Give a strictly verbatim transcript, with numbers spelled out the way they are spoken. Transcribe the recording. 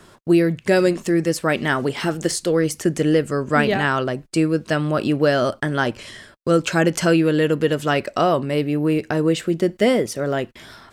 we are going through this right now. We have the stories to deliver right yeah. now. Like, do with them what you will. And like, we'll try to tell you a little bit of like, oh, maybe we, I wish we did this. Or like,